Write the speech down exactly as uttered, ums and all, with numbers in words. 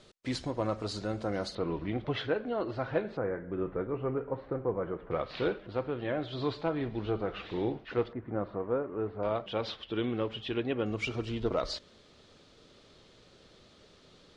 pismo pana prezydenta miasta Lublin pośrednio zachęca jakby do tego, żeby odstępować od pracy, zapewniając, że zostawi w budżetach szkół środki finansowe za czas, w którym nauczyciele nie będą przychodzili do pracy.